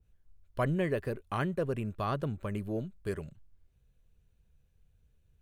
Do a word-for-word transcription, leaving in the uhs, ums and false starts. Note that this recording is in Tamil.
பண்ணழகர் ஆண்டவரின் பாதம் பணிவோம் பெரும்